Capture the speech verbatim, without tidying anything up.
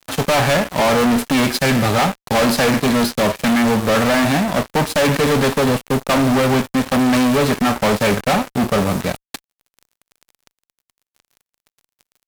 चुका है और निफ्टी एक साइड भगा, कॉल साइड के जो इसके ऑप्शन है वो बढ़ रहे हैं और पुट साइड के जो देखो दोस्तों कम हुए वो इतने कम नहीं हुए जितना कॉल साइड का ऊपर भग गया।